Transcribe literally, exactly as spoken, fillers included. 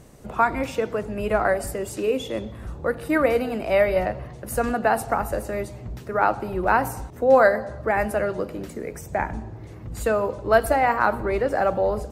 In partnership with MEDA, our association, we're curating an area of some of the best processors throughout the U S for brands that are looking to expand. So let's say I have Rita's Edibles.